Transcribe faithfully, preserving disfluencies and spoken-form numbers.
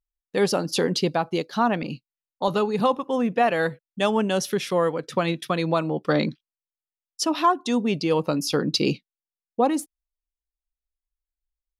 There's uncertainty about the economy. Although we hope it will be better, no one knows for sure what twenty twenty-one will bring. So how do we deal with uncertainty? What is